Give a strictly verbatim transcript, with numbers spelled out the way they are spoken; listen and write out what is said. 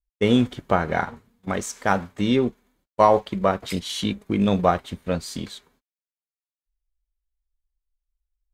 tem que pagar. Mas cadê o pau que bate em Chico e não bate em Francisco?